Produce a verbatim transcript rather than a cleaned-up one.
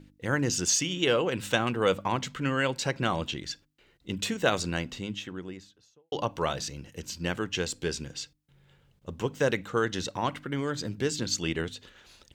Erin is the C E O and founder of Entrepreneurial Technologies. In two thousand nineteen, she released Soul Uprising, It's Never Just Business, a book that encourages entrepreneurs and business leaders